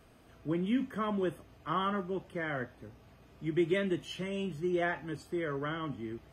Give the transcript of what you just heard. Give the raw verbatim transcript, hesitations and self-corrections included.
When you come with honorable character, you begin to change the atmosphere around you,